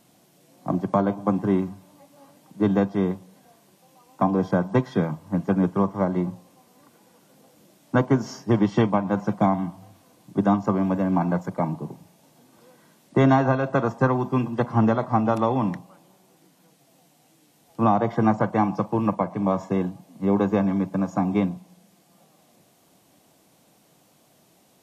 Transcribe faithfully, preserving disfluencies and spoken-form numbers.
आमचे पालकमंत्री जिल्ह्याचे काँग्रेसचे अध्यक्ष यांच्या नेतृत्वाखाली नक्कीच हे विषय मांडण्याचं काम विधानसभेमध्ये मांडण्याचं काम करू. ते नाही झालं तर रस्त्यावर उतरून तुमच्या खांद्याला खांदा लावून तुम्हाला आरक्षणासाठी आमचा पूर्ण पाठिंबा असेल एवढंच या निमित्तानं सांगेन.